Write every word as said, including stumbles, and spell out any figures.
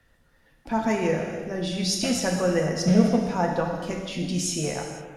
Par ailleurs, la justice angolaise n'ouvre pas d'enquête judiciaire.